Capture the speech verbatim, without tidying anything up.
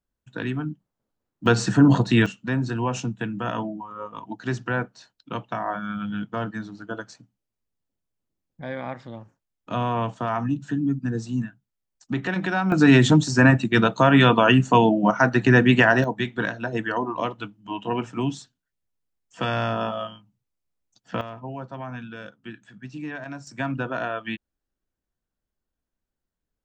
تقريبا. بس فيلم خطير، دينزل واشنطن بقى و... وكريس برات اللي هو بتاع جارديانز اوف ذا جالاكسي. ايوه عارفه طبعا. اه، فعاملين فيلم ابن لذينه. بيتكلم كده عامل زي شمس الزناتي كده، قرية ضعيفة وحد كده بيجي عليها وبيجبر أهلها يبيعوا له الأرض بتراب الفلوس. ف... فهو طبعا ال... ب- بتيجي بقى ناس جامدة بقى